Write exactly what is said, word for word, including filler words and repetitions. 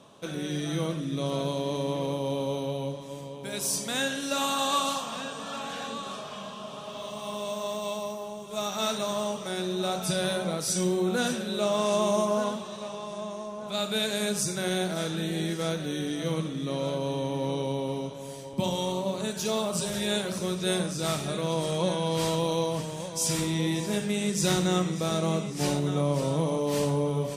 علی الله بسم الله و علی ملت رسول الله و به اذن علی ولی الله با اجازه خود زهرا سینه میزنم برات مولا.